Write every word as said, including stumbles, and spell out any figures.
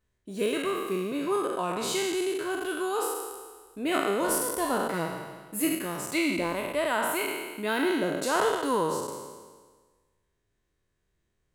ییٚلہِ بہٕ فلمہِ ہُنٛد آڈیشن دِنہٕ خٲطرٕ گوس، مےٚ اوس نہٕ توقع زِ کاسٹنگ ڈایریکٹر آسہِ میانہِ لۄکچارُک دوست۔